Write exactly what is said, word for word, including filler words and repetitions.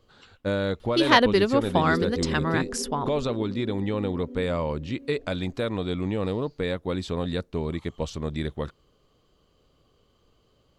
Uh, qual He è had la a bit of a posizione degli farm in the Stati Tamarack Uniti? Swamp. Cosa vuol dire Unione Europea oggi? E all'interno dell'Unione Europea quali sono gli attori che possono dire qualcosa?